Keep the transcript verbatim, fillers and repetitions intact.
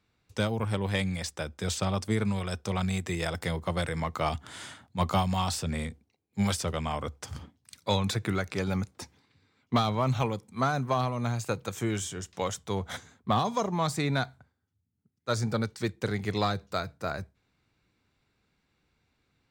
ja urheiluhengestä, että jos sä alat virnuille tuolla niitin jälkeen, kun kaveri makaa, makaa maassa, niin mun mielestä se on aika naurettavaa. On se kyllä kieltämättä. Mä en vaan halua, mä en vaan halua nähdä sitä, että fyysisyys poistuu. Mä oon varmaan siinä, taisin tuonne Twitterinkin laittaa, että, että